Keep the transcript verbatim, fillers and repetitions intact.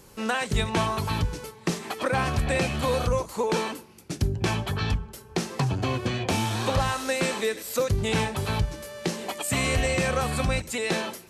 Наємо практику руху, плани відсутні, цілі розмиті.